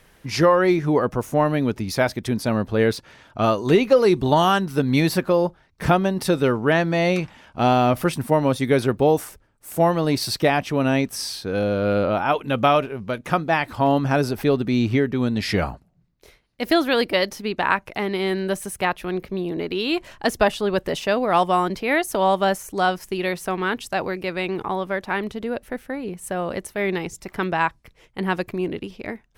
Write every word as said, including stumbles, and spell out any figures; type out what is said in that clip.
Jory, who are performing with the Saskatoon Summer Players. Uh, Legally Blonde, the musical, coming to the Reme. Uh, first and foremost, you guys are both formerly Saskatchewanites, uh, out and about, but come back home. How does it feel to be here doing the show? It feels really good to be back and in the Saskatchewan community, especially with this show. We're all volunteers, so all of us love theater so much that we're giving all of our time to do it for free. So it's very nice to come back and have a community here.